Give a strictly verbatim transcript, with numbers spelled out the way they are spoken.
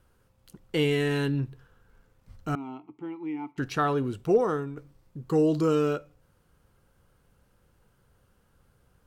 And uh, apparently after Charlie was born, Golda